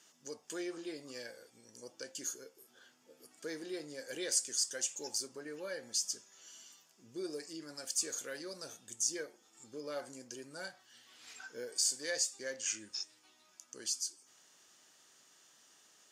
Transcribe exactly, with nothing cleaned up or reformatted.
вот появление вот таких, появление резких скачков заболеваемости было именно в тех районах, где была внедрена связь пять джи. То есть